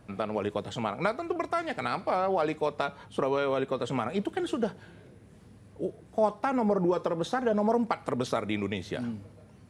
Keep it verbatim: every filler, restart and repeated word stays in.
mantan wali kota Semarang. Nah tentu bertanya kenapa wali kota Surabaya, wali kota Semarang itu kan sudah kota nomor dua terbesar dan nomor empat terbesar di Indonesia. Hmm.